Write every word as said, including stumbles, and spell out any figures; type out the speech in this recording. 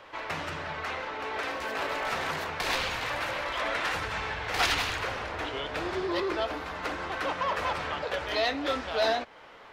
Ken und Plan.